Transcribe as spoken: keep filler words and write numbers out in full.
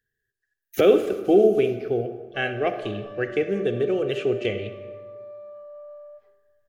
Both Bullwinkle and Rocky were given the middle initial J.